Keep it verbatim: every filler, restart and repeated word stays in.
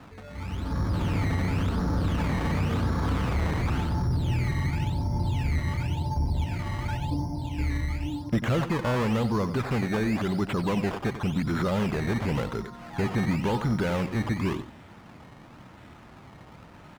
Because there are a number of different ways in which a rumble skip can be designed and implemented, they can be broken down into groups.